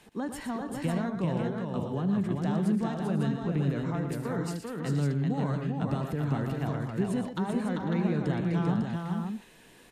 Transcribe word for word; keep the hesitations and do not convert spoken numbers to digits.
Let's help get our goal of one hundred thousand black women putting their hearts first and learn more about their heart health. Visit i heart radio dot com